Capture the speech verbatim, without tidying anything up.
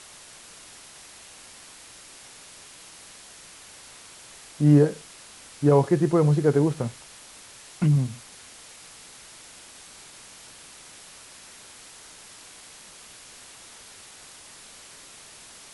¿Y, eh, ¿y a vos qué tipo de música te gusta?